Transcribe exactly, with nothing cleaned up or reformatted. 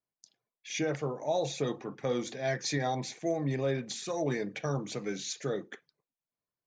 Scheffer also proposed axioms formulated solely in terms of his stroke.